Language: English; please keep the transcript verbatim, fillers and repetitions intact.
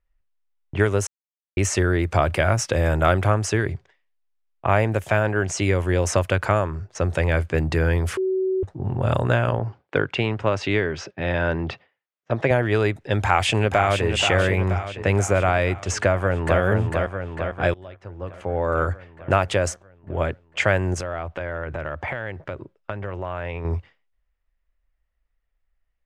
You're listening to the Siri podcast, and I'm Tom Siri. I am the founder and C E O of Real Self dot com, something I've been doing for, well, now thirteen plus years. And something I really am passionate about passionate is sharing about things that I discover and learn. learn, learn. I like to look for not just what trends are out there that are apparent, but underlying